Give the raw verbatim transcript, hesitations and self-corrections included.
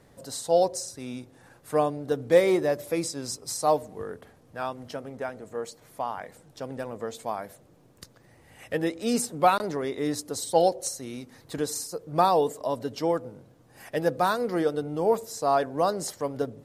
the salt sea from the bay that faces southward. Now I'm jumping down to verse five. Jumping down to verse five. And the east boundary is the salt sea to the mouth of the Jordan. And the boundary on the north side runs from the